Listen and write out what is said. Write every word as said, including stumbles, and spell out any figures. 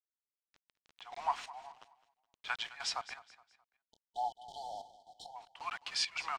De alguma forma, já devia saber a altura que esse os meus